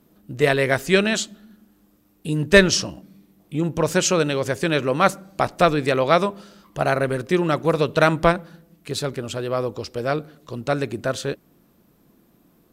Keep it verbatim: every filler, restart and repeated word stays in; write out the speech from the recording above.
de alegaciones intenso y un proceso de negociaciones lo más pactado y dialogado para revertir un acuerdo trampa que es el que nos ha llevado Cospedal con tal de quitarse